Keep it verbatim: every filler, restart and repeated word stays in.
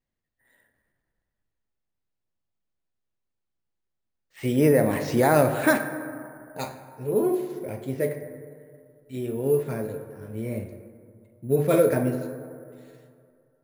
Sí, demasiado. ¡Ja! Ah, uf, aquí se... Y Búfalo también. Búfalo también.